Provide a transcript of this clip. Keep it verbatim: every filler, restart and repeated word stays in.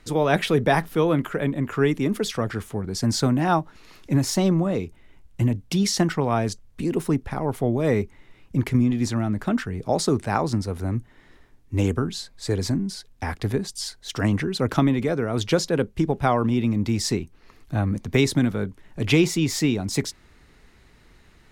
will actually backfill and, and, and create the infrastructure for this. And so now, in the same way, in a decentralized, beautifully powerful way in communities around the country, also thousands of them, neighbors, citizens, activists, strangers are coming together. I was just at a People Power meeting in D C, um, at the basement of a, a J C C on sixth